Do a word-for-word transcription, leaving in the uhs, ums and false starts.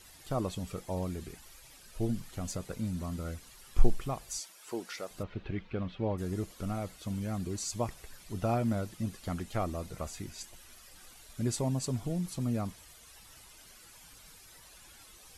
kallas hon för alibi. Hon kan sätta invandrare på plats, fortsätta förtrycka de svaga grupperna eftersom hon ju ändå är svart och därmed inte kan bli kallad rasist. Men det är sådana som hon som egentligen